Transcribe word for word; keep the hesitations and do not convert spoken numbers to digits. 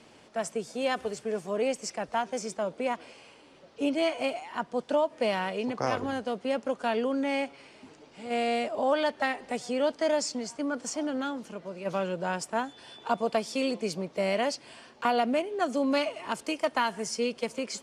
τα στοιχεία, από τις πληροφορίες της κατάθεσης, τα οποία είναι ε, αποτρόπαια, είναι πράγματα τα οποία προκαλούν ε, όλα τα, τα χειρότερα συναισθήματα σε έναν άνθρωπο διαβάζοντάς τα από τα χείλη της μητέρας. Αλλά μένει να δούμε αυτή η κατάθεση και αυτή η